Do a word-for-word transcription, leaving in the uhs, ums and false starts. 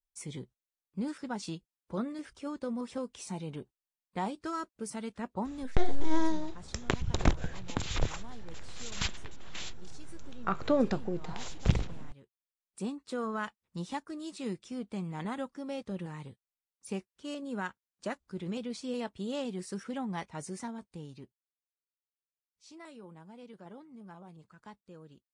する。ヌフ橋、ポンヌフ橋とも表記される。ライトアップされたポンヌフトゥーラズの橋の中では長い歴史を持つ石造りのアーチ橋である。全長は にひゃくにじゅうきゅうてんななろくメートルある。設計にはジャック・ルメルシエやピエール・スフロが携わっている。市内を流れるガロンヌ川にかかっており、